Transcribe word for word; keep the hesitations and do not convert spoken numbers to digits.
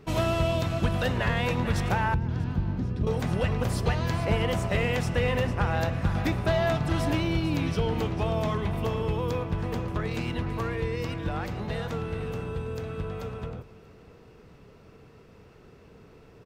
With the language cry, wet with sweat and his hair standing high, he fell to his knees on the barroom floor and prayed and prayed like never.